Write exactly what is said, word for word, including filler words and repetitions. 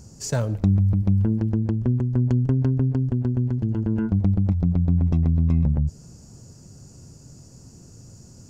sound.